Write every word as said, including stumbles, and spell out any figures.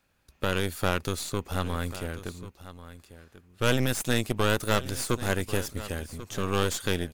برای فردا صبح هماهنگ کرده بود، ولی مثل اینکه باید قبل صبح حرکت میکردیم چون راهش خیلی